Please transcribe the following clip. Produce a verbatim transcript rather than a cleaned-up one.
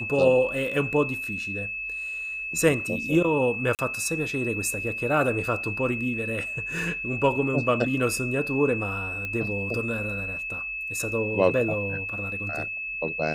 un po', è, è un po' difficile. Senti, io mi ha fatto assai piacere questa chiacchierata, mi hai fatto un po' rivivere un po' come un bambino sognatore, ma devo tornare alla realtà. È stato bello parlare con te. Va bene.